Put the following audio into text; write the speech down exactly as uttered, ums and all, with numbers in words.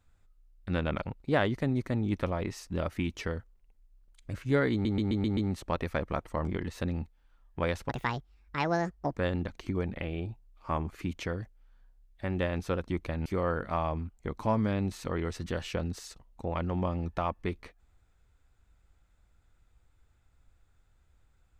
ano na lang. Yeah, you can you can utilize the feature. If you're in, in, in, in Spotify platform, you're listening via Spotify, I will open the Q and A um feature, and then so that you can your um your comments or your suggestions kung ano mang topic